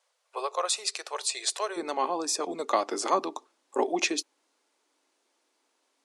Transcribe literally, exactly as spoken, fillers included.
Великоросійські творці історії намагалися уникати згадок про участь